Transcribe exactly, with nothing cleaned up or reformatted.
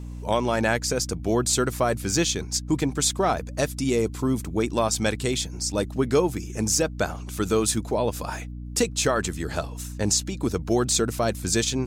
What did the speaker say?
Online access to board-certified physicians who can prescribe F D A-approved weight loss medications like Wegovy and Zepbound for those who qualify. Take charge of your health and speak with a board-certified physician